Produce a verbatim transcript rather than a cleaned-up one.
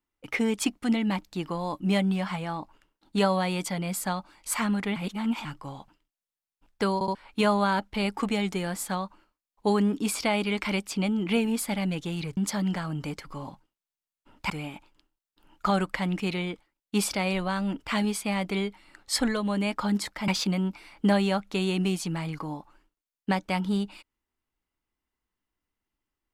그 직분을 맡기고 면류하여 여호와의 전에서 사물을 행하고 또 여호와 앞에 구별되어서 온 이스라엘을 가르치는 레위 사람에게 이른 전 가운데 두고 다되 거룩한 궤를 이스라엘 왕 다윗의 아들 솔로몬의 건축하시는 너희 어깨에 매지 말고 마땅히